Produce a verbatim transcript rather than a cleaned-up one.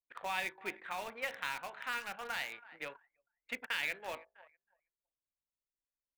ควายขวิดเขาเหี้ยขาเขาข้างละเท่าไหร่เดี๋ยวชิบหายกันหมด